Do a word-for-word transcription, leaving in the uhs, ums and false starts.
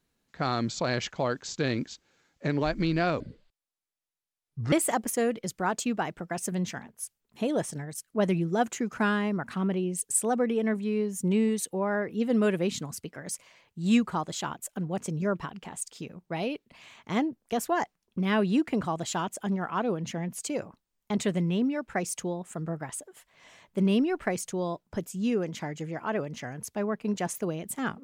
com slash Clark Stinks and let me know. This episode is brought to you by Progressive Insurance. Hey, listeners, whether you love true crime or comedies, celebrity interviews, news, or even motivational speakers, you call the shots on what's in your podcast queue, right? And guess what? Now you can call the shots on your auto insurance, too. Enter the Name Your Price tool from Progressive. The Name Your Price tool puts you in charge of your auto insurance by working just the way it sounds.